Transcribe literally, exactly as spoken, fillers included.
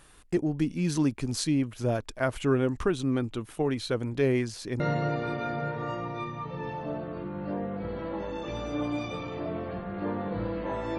It will be easily conceived that, after an imprisonment of forty-seven days in